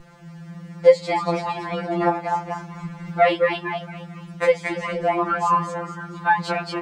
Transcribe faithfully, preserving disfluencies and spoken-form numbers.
This channel is right, right, right, right, right, right, right, right, right, right, right, right, right, right, right,